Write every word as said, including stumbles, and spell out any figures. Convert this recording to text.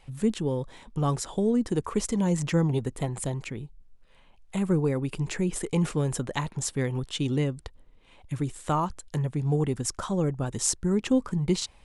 Visual belongs wholly to the Christianized Germany of the tenth century. Everywhere we can trace the influence of the atmosphere in which she lived. Every thought and every motive is colored by the spiritual condition.